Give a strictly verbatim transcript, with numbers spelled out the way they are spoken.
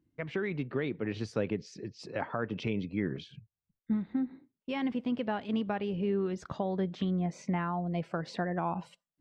I'm sure he did great, but it's just like it's it's hard to change gears. Mm-hmm. Yeah, and if you think about anybody who is called a genius now when they first started off,